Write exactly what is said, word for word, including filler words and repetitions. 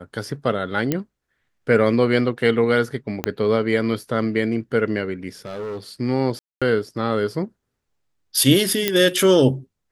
casi para el año, pero ando viendo que hay lugares que como que todavía no están bien impermeabilizados. No sabes nada de eso. Sí, sí, de hecho.